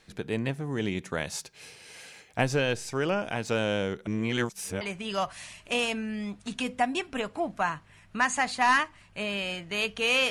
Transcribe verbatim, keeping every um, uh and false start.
but they're never really addressed. As a thriller, as a... Les digo, eh, y que también preocupa, más allá eh, de que